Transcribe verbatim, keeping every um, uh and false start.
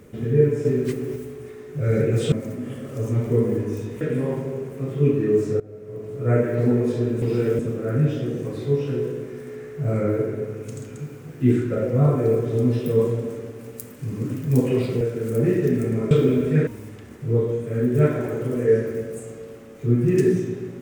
Конференции э, ознакомились, но потрудился ради того, мы сегодня уже собрались, чтобы послушать э, их доклады, потому что ну, то, что предварительно, особенно тех вот, ребята, которые трудились